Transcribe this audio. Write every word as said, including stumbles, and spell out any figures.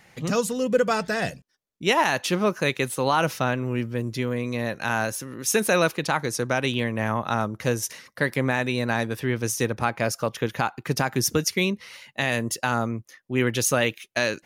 Mm-hmm. Tell us a little bit about that. Yeah, Triple Click, it's a lot of fun. We've been doing it uh, since I left Kotaku, so about a year now, because um, Kirk and Maddie and I, the three of us, did a podcast called Kotaku Split Screen, and um, we were just like, uh,